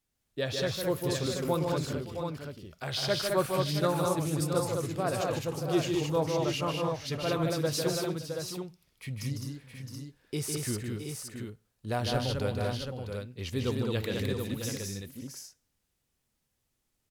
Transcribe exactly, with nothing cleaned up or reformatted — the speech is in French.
Et à chaque fois que tu es sur le point de craquer, à chaque fois que tu dis non, c'est bon, stop, je peux pas, là, je suis fatigué, je suis mort, je suis machin, j'ai pas la motivation, tu te dis, est-ce que, est-ce que, là, j'abandonne, et je vais devenir regarder Netflix.